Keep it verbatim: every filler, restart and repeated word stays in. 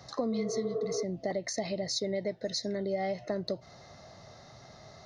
Comienzan a presentar exageraciones de personalidades tanto